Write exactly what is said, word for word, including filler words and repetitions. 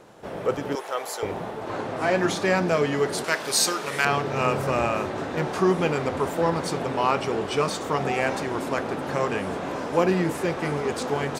But it will come soon. I understand, though, you expect a certain amount of uh, improvement in the performance of the module just from the anti-reflective coating. What are you thinking it's going